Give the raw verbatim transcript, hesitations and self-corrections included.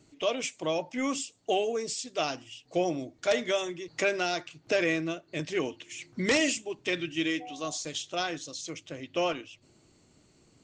territórios próprios ou em cidades, como Caingangue, Krenak, Terena, entre outros. Mesmo tendo direitos ancestrais a seus territórios,